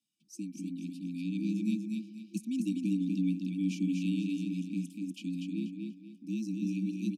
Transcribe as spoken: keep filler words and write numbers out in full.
szinkronját megnézni. Ezt mindig elmondtam, mint a műsor, és ezt kell csinálni. De ez az, hogy